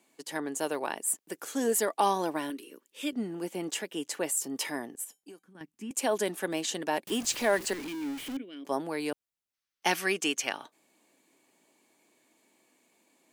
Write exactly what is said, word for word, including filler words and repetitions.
determines otherwise. The clues are all around you, hidden within tricky twists and turns. You'll collect detailed information about each character in your photo album where you'll every detail.